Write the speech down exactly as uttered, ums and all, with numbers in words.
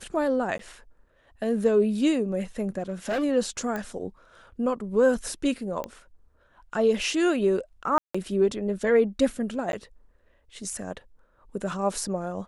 my life, and though you may think that a valueless trifle, not worth speaking of, I assure you I view it in a very different light," she said, with a half-smile.